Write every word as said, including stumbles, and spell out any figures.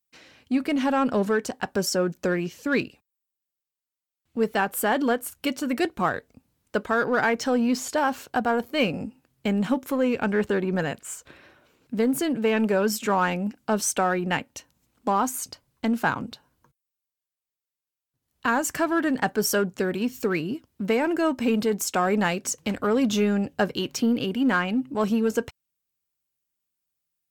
you can head on over to episode thirty-three. With that said, let's get to the good part. The part where I tell you stuff about a thing, in hopefully under thirty minutes. Vincent van Gogh's drawing of Starry Night, Lost and Found. As covered in episode thirty-three, Van Gogh painted Starry Night in early June of eighteen eighty-nine while he was a